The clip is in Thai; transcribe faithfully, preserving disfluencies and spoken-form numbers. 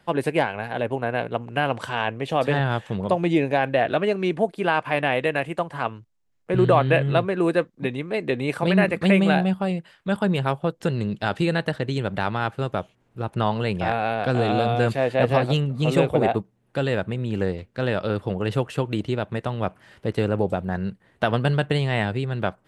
ชอบเลยสักอย่างนะอะไรพวกนั้นนะรำน่ารำคาญไม่ชอบไม่ใช่ครับผมก็ต้องไปยืนกลางแดดแล้วมันยังมีพวกกีฬาภายในด้วยนะที่ต้องทำไม่อืรู้ดอนด้วยแล้วไม่มรู้จะเดี๋ยวนี้ไม่เดี๋ยวนี้เขาไม่ไม่น่าจะเคไม่ไม่ร่งละไม่ค่อยไม่ค่อยมีครับเพราะส่วนหนึ่งอ่าพี่ก็น่าจะเคยได้ยินแบบดราม่าเพื่อแบบรับน้องอะไรอย่างอ่าเงี้ยก็เลอ่ายเริ่มเริ่มใช่ใช่แล้วพใช่เขาอยิ่งยิ่เขาเลิกไปแล้วงช่วงโควิดปุ๊บก็เลยแบบไม่มีเลยก็เลยแบบเออผมก็เลยโชคโชคดีที่แบบไม่ต้องแบบไปเจอระบบแบบนั้นแต่มันมันมันเป็นยังไงอ่ะพี่มันแบบ